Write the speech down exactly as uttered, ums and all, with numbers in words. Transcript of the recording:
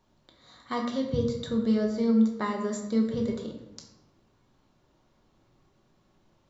I keep it to be assumed by the stupidity.